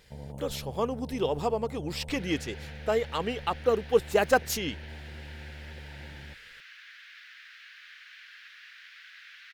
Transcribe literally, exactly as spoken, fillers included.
আপনার সহানুভূতির অভাব আমাকে উস্কে দিয়েছে, তাই আমি আপনার উপর চেঁচাচ্ছি।